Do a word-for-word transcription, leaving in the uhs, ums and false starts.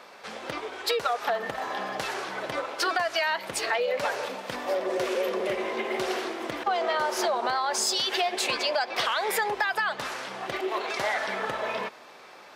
聚宝盆，祝大家财源满溢。这位呢是我们哦西天取经的唐僧大藏。